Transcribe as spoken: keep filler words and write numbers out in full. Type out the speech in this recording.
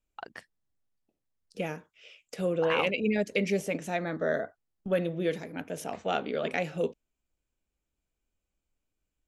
Yeah, totally. Wow. And, you know, it's interesting because I remember when we were talking about the self-love, you were like, I hope